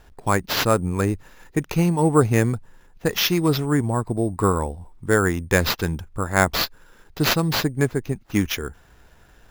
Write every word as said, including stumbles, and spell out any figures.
Quite suddenly it came over him that she was a remarkable girl, very destined, perhaps, to some significant future.